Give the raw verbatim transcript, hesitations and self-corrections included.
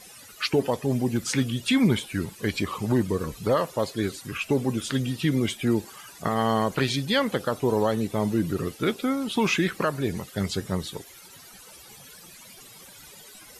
Что потом будет с легитимностью этих выборов, да, впоследствии, что будет с легитимностью а, президента, которого они там выберут, это, слушай, их проблема, в конце концов.